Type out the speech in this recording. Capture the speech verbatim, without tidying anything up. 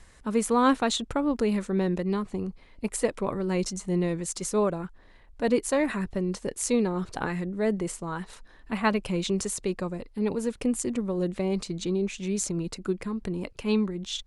Of his life I should probably have remembered nothing, except what related to the nervous disorder, but it so happened that soon after I had read this life, I had occasion to speak of it, and it was of considerable advantage in introducing me to good company at Cambridge.